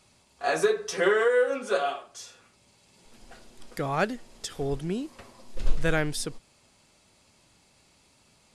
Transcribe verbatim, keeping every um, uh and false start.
As it turns out, God told me that I'm supposed